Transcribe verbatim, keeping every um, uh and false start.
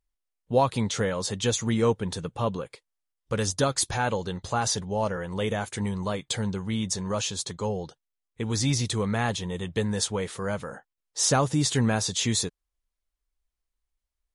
Walking trails had just reopened to the public, but as ducks paddled in placid water and late afternoon light turned the reeds and rushes to gold, it was easy to imagine it had been this way forever. Southeastern Massachusetts